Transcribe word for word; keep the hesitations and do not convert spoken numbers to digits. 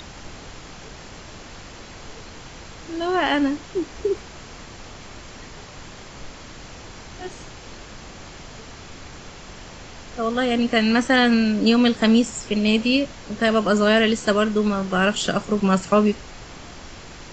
اللي هو انا. بس والله يعني كان مثلا يوم الخميس في النادي، كنت ببقى صغيرة لسه برضو ما بعرفش اخرج مع اصحابي.